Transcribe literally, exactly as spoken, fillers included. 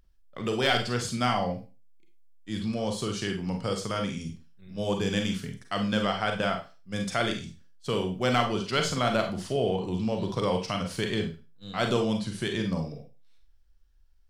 the way I dress now is more associated with my personality mm. more than anything. I've never had that mentality. So when I was dressing like that before, it was more because I was trying to fit in. Mm. I don't want to fit in no more.